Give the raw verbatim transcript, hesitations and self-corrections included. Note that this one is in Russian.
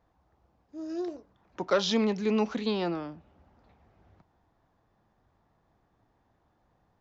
Покажи мне длину хрена.